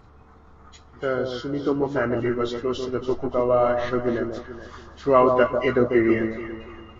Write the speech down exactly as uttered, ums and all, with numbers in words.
The Sumitomo family was close to the Tokugawa shogunate throughout the Edo period.